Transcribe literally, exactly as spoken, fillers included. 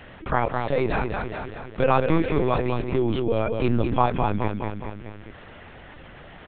proud to say that, but I do feel like these deals were in the pipeline.